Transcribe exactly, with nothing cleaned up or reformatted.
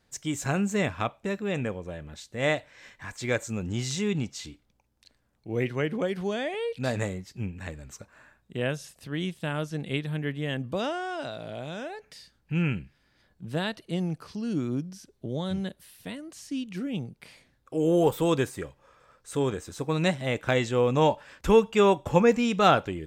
月さんぜんはっぴゃくえんでございまして、はちがつのにじゅうにち。Wait, wait, wait, wait. ないない、うん、はい、なんですか。Yes, three thousand eight hundred yen, but うん。That includes one fancy drink. おお、そうですよ。そうですよ。そこのね、会場の東京コメディバーという